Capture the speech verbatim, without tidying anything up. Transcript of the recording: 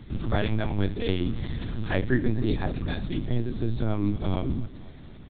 providing them with a high-frequency, high-capacity transit system, um,